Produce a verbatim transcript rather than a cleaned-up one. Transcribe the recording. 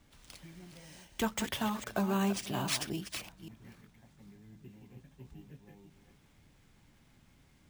Doctor Clark arrived last week.